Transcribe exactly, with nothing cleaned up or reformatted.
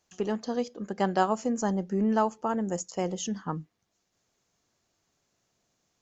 Schauspielunterricht und begann daraufhin seine Bühnenlaufbahn im westfälischen Hamm.